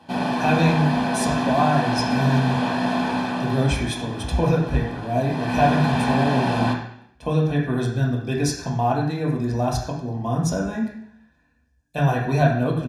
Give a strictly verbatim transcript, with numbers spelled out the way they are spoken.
having supplies in the grocery stores, toilet paper, right? Like having control over toilet paper has been the biggest commodity over these last couple of months, I think. And like we have no